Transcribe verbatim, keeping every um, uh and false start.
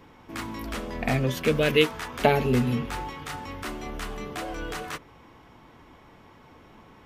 And उसके बाद एक तार लेनी है।